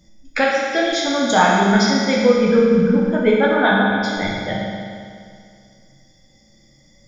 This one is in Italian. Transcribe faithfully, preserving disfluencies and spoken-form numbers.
I calzettoni sono gialli ma senza i bordi doppi blu che avevano l'anno precedente.